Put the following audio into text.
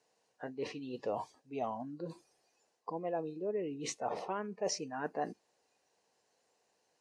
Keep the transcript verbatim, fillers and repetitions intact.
ha definito Beyond come la migliore rivista fantasy nata